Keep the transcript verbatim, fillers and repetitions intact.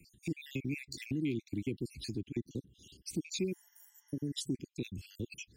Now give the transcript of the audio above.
μια καλή ηλεκτρική απόφαση το Twitter, στην ουσία, στην